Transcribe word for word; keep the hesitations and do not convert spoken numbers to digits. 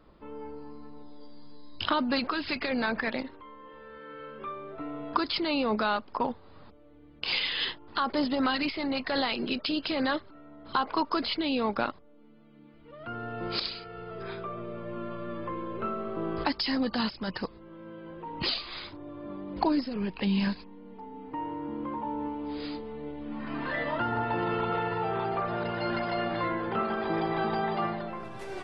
आप बिल्कुल फिक्र ना करें, कुछ नहीं होगा आपको। आप इस बीमारी से निकल आएंगी, ठीक है ना? आपको कुछ नहीं होगा। अच्छा उदास मत हो, कोई जरूरत नहीं है।